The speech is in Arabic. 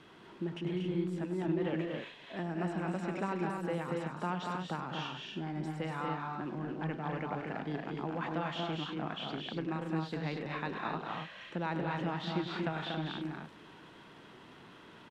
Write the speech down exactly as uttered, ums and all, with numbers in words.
ما تلاقيه بنسميها ميرور. آه مثلا بس يطلع لنا الساعة ستة عشر ستة عشر، يعني الساعة بنقول أربعة وربع تقريبا أو واحد وعشرين واحد وعشرين، قبل ما نسجل هيدي الحلقة طلع لي واحد وعشرين واحد وعشرين.